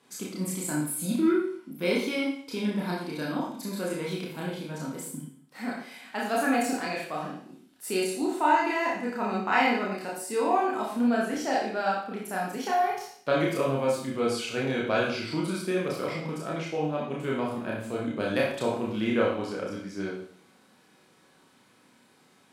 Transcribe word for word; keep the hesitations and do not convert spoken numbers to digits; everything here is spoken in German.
Es gibt insgesamt sieben. Welche Themen behandelt ihr da noch, beziehungsweise welche gefallen euch jeweils am besten? Also was haben wir jetzt schon angesprochen? C S U-Folge, Willkommen in Bayern über Migration, auf Nummer sicher über Polizei und Sicherheit. Dann gibt es auch noch was über das strenge bayerische Schulsystem, was wir auch schon kurz angesprochen haben. Und wir machen eine Folge über Laptop und Lederhose, also diese